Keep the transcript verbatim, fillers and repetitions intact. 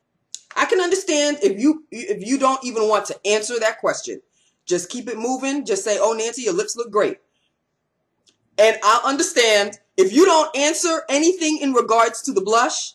I can understand if you if you don't even want to answer that question. Just keep it moving. Just say, oh, Nancy, your lips look great. And I'll understand if you don't answer anything in regards to the blush.